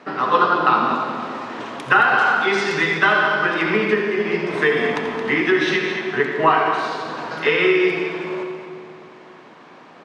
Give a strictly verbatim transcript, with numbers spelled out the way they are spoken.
Ako naman tama. That is that will immediately lead to failure. Leadership requires a